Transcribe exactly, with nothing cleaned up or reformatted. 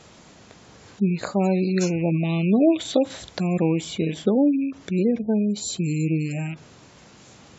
Михаил Ломоносов, второй сезон, первая серия.